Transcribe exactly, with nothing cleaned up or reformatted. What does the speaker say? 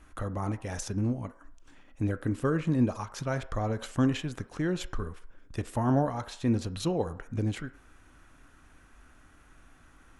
carbonic acid, and water, and their conversion into oxidized products furnishes the clearest proof that far more oxygen is absorbed than is required.